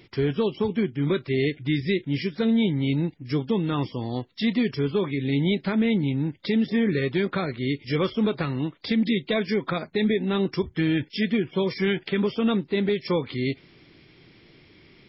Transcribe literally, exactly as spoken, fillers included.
合作速度对不的，第四二十三年人主动南上，基对合作的零年他们人天水来段卡的就把什么等，天地加住卡等别南出的，基对所需全部所能等别出去。